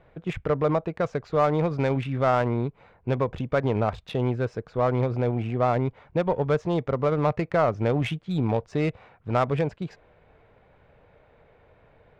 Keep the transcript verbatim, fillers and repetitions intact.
Totiž problematika sexuálního zneužívání nebo případně nařčení ze sexuálního zneužívání nebo obecně problematika zneužití moci v náboženských